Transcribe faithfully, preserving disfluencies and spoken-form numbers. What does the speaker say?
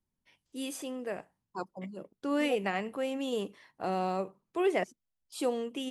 异性的好朋友，对，男闺蜜，呃，不如讲是兄弟